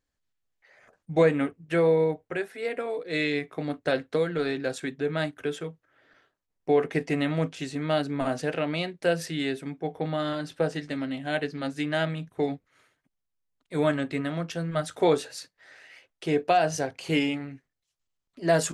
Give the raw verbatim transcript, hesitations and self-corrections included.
Bueno, yo prefiero eh, como tal todo lo de la suite de Microsoft porque tiene muchísimas más herramientas y es un poco más fácil de manejar, es más dinámico y bueno, tiene muchas más cosas. ¿Qué pasa? Que la